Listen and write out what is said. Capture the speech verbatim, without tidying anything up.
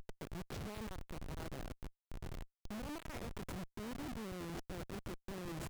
cannot get out of. No matter if it's a baby blues or if it is